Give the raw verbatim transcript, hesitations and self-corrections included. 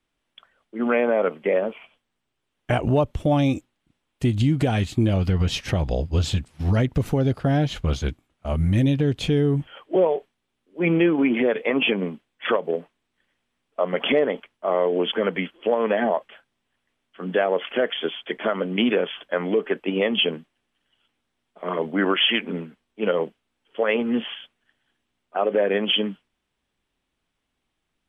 We ran out of gas. At what point did you guys know there was trouble? Was it right before the crash? Was it a minute or two? Well, we knew we had engine trouble. A mechanic uh, was going to be flown out from Dallas, Texas, to come and meet us and look at the engine. Uh, we were shooting, you know, flames out of that engine.